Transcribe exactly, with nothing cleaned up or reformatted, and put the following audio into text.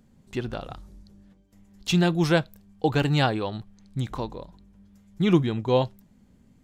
Pierdala. Ci na górze ogarniają nikogo. Nie lubią go.